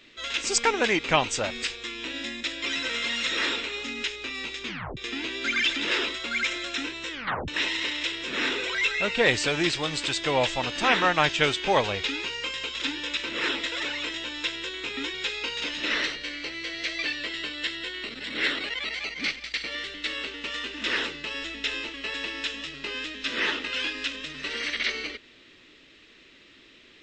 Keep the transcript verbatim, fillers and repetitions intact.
It's just kind of a neat concept. Okay, so these ones just go off on a timer, and I chose poorly.